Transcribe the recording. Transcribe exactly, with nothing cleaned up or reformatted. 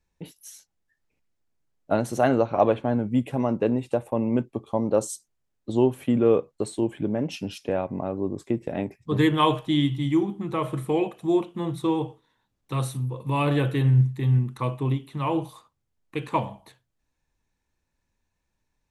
nichts, dann ist das eine Sache. Aber ich meine, wie kann man denn nicht davon mitbekommen, dass so viele, dass so viele Menschen sterben? Also das geht ja eigentlich Oder nicht. eben auch die, die Juden da verfolgt wurden und so, das war ja den, den Katholiken auch bekannt.